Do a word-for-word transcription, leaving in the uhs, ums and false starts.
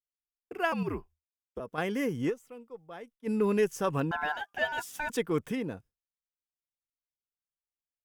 राम्रो! तपाईँले यस रङको बाइक किन्नुहुनेछ भन्ने बित्तिकै सोचेको थिइनँ।